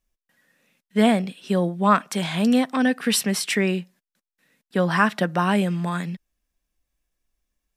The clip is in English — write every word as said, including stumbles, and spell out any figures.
Then he'll want to hang it on a Christmas tree. You'll have to buy him one.